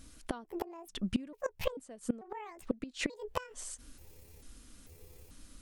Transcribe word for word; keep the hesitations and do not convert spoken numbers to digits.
thought the most beautiful princess in the world would be treated thus.